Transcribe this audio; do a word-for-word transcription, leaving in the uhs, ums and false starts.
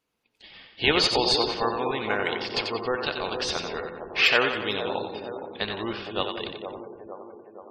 He was also formally married to Roberta Alexander, Sherry Greenawald, and Ruth Welting.